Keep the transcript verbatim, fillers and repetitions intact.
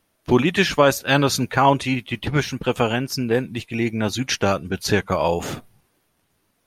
Politisch weist Anderson County die typischen Präferenzen ländlich gelegener Südstaatenbezirke auf.